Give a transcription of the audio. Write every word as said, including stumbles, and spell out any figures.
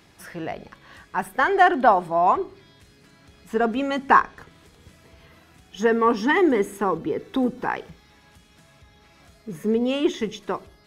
schylenia. A standardowo zrobimy tak, że możemy sobie tutaj zmniejszyć to